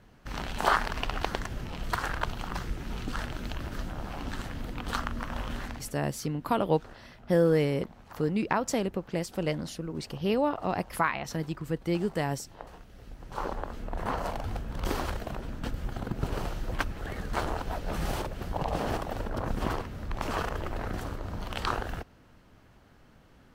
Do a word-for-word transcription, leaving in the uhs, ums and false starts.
Simon Kollerup havde øh, fået en ny aftale på plads for landets zoologiske haver og akvarier, så de kunne få dækket deres